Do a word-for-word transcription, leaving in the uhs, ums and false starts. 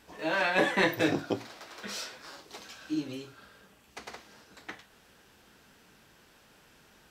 Evie.